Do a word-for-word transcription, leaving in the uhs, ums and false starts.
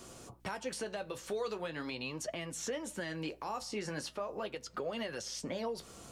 Patrick said that before the winter meetings, and since then, the offseason has felt like it's going at a snail's